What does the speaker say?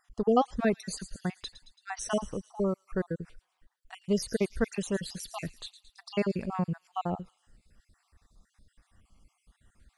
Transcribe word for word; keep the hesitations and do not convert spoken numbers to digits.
The wealth might disappoint, myself a poor prove, and this great purchaser suspect, the daily own of love.